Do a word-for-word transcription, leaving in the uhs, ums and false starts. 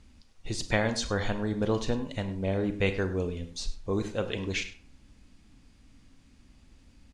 His parents were Henry Middleton and Mary Baker Williams, both of English.